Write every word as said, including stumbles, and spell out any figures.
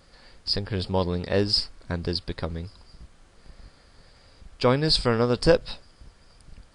Synchronous modelling is and is becoming. Join us for another tip.